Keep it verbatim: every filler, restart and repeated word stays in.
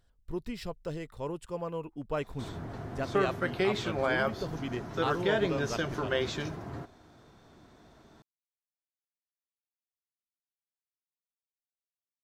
প্রতি সপ্তাহে খরচ কমানোর উপায় খুঁজুন যাতে certification labs that are getting this information